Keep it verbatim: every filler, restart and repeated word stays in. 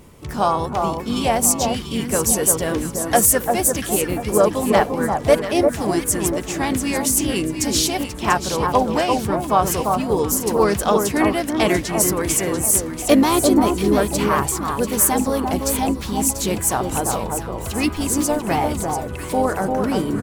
Called the E S G ecosystem, a sophisticated global network that influences the trend we are seeing to shift capital away from fossil fuels towards alternative energy sources. Imagine that you are tasked with assembling a ten-piece jigsaw puzzle. Three pieces are red, four are green,